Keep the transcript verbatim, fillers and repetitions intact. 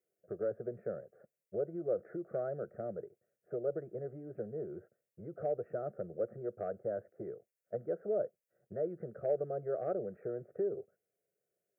Progressive Insurance. Whether you love true crime or comedy, celebrity interviews or news, you call the shots on what's in your podcast queue. And guess what? Now you can call them on your auto insurance too.